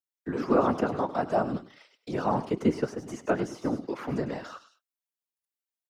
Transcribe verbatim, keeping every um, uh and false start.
Le joueur incarnant Adam ira enquêter sur cette disparition au fond des mers.